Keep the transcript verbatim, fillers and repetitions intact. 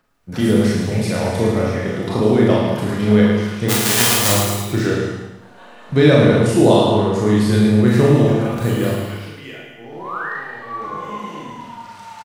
第一个手工想要做出来这个独特的味道，就是因为那个啊，就是微量元素啊，或者说一些那种微生物不太一样。